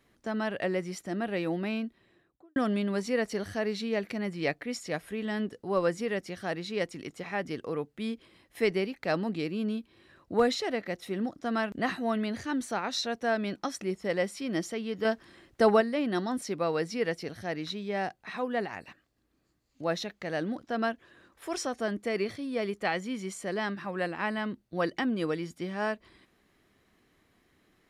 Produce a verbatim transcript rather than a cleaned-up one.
المؤتمر الذي استمر يومين كل من وزيرة الخارجية الكندية كريستيا فريلاند ووزيرة خارجية الاتحاد الأوروبي فيدريكا موغيريني، وشاركت في المؤتمر نحو من خمس عشرة من أصل ثلاثين سيدة تولين منصب وزيرة الخارجية حول العالم. وشكل المؤتمر فرصة تاريخية لتعزيز السلام حول العالم والأمن والازدهار